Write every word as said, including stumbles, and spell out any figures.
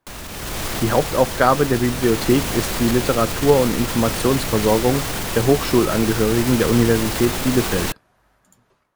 Die Hauptaufgabe der Bibliothek ist die Literatur- und Informationsversorgung der Hochschulangehörigen der Universität Bielefeld.